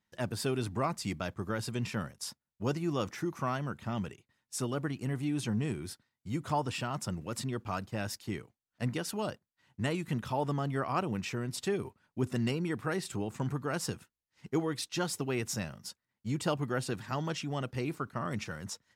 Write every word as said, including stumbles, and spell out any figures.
Episode is brought to you by Progressive Insurance. Whether you love true crime or comedy, celebrity interviews or news, you call the shots on what's in your podcast queue. And guess what? Now you can call them on your auto insurance too with the Name Your Price tool from Progressive. It works just the way it sounds. You tell Progressive how much you want to pay for car insurance,